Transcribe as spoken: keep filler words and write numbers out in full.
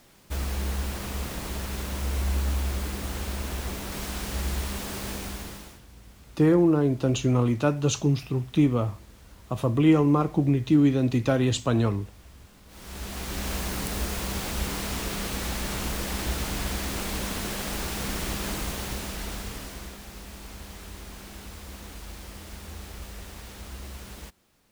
Té una intencionalitat desconstructiva, afeblir el marc cognitiu identitari espanyol.